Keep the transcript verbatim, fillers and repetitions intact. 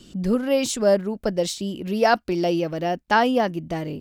Durreshwar ರೂಪದರ್ಶಿ Riya ಪಿಳ್ಳೈಯವರ ತಾಯಿಯಾಗಿದ್ದಾರೆ.